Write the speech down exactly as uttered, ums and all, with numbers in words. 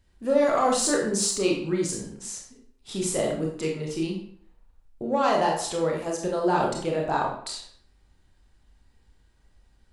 "There are certain state reasons," he said with dignity, "why that story has been allowed to get about."